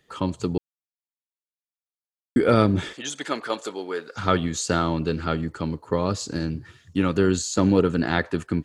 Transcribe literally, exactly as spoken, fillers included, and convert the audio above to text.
comfortable. Um, you just become comfortable with how you sound and how you come across. And, you know, there's somewhat of an active component